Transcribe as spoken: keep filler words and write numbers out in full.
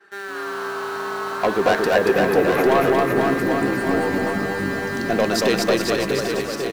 I'll go back to editing one, and on a stage, stage, stage, stage, stage, stage.